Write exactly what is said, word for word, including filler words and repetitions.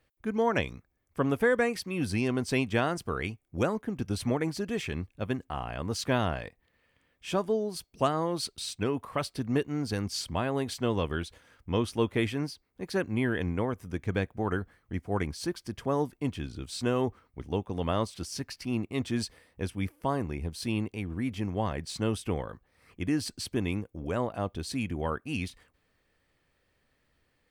Good morning. From the Fairbanks Museum in Saint Johnsbury, welcome to this morning's edition of An Eye on the Sky. Shovels, plows, snow-crusted mittens, and smiling snow lovers, most locations, except near and north of the Quebec border, reporting six to twelve inches of snow, with local amounts to sixteen inches, as we finally have seen a region-wide snowstorm. It is spinning well out to sea to our east,